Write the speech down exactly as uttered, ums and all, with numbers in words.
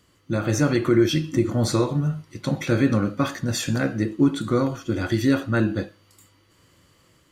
La réserve écologique des Grands Ormes est enclavée dans le parc national des Hautes Gorges de la rivière Malbaie.